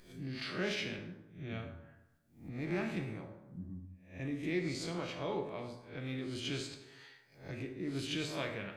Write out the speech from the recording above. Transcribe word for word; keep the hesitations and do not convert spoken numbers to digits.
nutrition, you know, maybe I can heal. Mm-hmm. And it gave me so much hope. I was, I mean, it was just, it was just like an